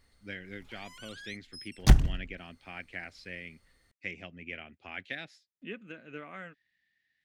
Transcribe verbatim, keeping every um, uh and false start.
their their job postings for people who want to get on podcasts saying, "Hey, help me get on podcasts." Yep, there, there are